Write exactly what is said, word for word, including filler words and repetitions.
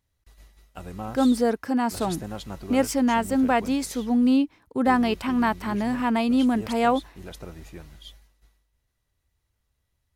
गोमजोर खोनासं, नेरसोना जोंबादि सुबुंनि उदाङै थांना थानो हानायनि मोन्थायाव